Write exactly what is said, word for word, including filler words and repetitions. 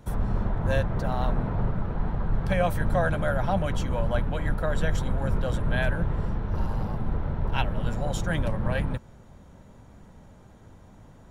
that um, pay off your car no matter how much you owe. Like what your car's actually worth doesn't matter. Um, I don't know, there's a whole string of them, right?